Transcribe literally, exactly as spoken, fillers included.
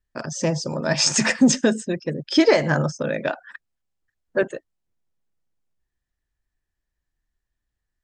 センスもないしって感じはするけど、綺麗なの、それが。だって、